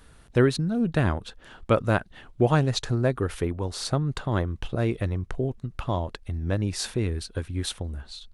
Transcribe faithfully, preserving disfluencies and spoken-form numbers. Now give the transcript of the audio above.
There is no doubt but that wireless telegraphy will sometime play an important part in many spheres of usefulness.